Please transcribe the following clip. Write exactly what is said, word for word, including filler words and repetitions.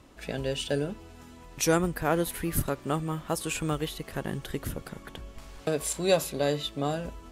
Hier an der Stelle. German Cardistry fragt nochmal, hast du schon mal richtig hart einen Trick verkackt? Äh, früher vielleicht mal,